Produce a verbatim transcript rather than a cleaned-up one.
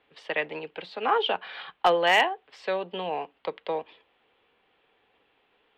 всередині персонажа, але все одно, тобто